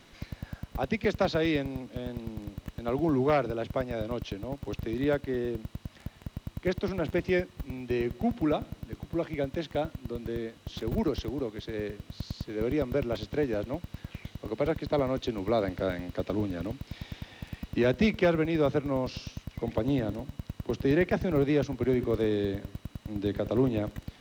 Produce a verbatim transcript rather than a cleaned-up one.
A ti que estás ahí en, en, en algún lugar de la España de noche, ¿no? Pues te diría que, que esto es una especie de cúpula, de cúpula gigantesca, donde seguro, seguro que se, se deberían ver las estrellas, ¿no? Lo que pasa es que está la noche nublada en, en Cataluña, ¿no? Y a ti que has venido a hacernos compañía, ¿no? Pues te diré que hace unos días un periódico de, de Cataluña